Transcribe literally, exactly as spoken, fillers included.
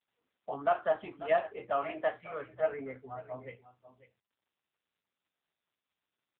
hondartza txikiak eta orientazio ezberdinekin daude.